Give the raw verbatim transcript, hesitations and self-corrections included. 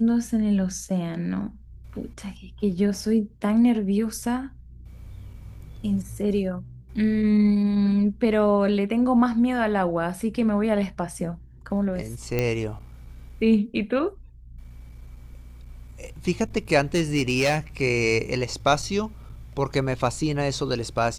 en el océano. Pucha, es que yo soy tan nerviosa, en serio. Mm, pero le tengo más miedo al agua, así que me voy al espacio. ¿Cómo lo En ves? serio. Sí, ¿y tú? Eh, Fíjate que antes diría que el espacio, porque me fascina eso del espacio.